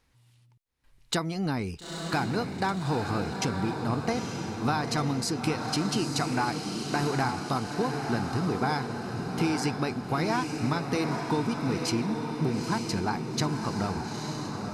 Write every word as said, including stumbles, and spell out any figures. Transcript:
Trong những ngày cả nước đang hồ hởi chuẩn bị đón Tết và chào mừng sự kiện chính trị trọng đại Đại hội Đảng toàn quốc lần thứ mười ba, thì dịch bệnh quái ác mang tên Covid mười chín bùng phát trở lại trong cộng đồng.